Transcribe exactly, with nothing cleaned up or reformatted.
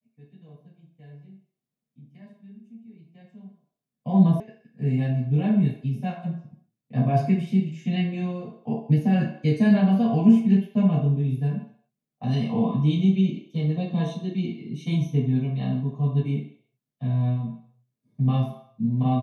kötü de olsa bir ihtiyacı ihtiyaç duyuyorum çünkü ihtiyaç olmasa e, yani duramıyoruz. İnsan ya başka bir şey düşünemiyor. O, mesela geçen Ramazan oruç bile tutamadım bu yüzden. Hani o dini bir kendime karşı da bir şey hissediyorum. Yani bu konuda bir e, ma, ma